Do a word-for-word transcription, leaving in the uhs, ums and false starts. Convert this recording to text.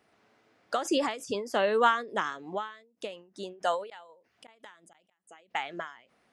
嗰次喺淺水灣南灣徑見到有雞蛋仔格仔餅賣